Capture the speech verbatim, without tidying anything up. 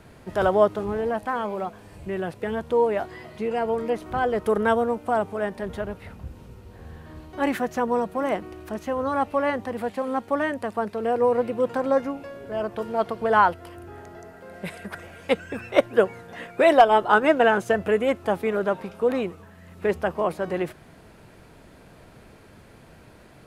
La vuotano nella tavola, nella spianatoia, giravano le spalle, tornavano qua, la polenta non c'era più. Ma rifacciamo la polenta, facevano la polenta, rifacevano la polenta, quando era l'ora di buttarla giù, era tornato quell'altra. Quella a me me l'hanno sempre detta fino da piccolina, questa cosa delle